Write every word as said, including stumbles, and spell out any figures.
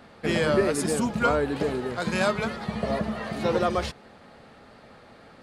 Et euh, assez souple, ouais, il est bien, il est bien. Agréable. Alors, vous avez la machine.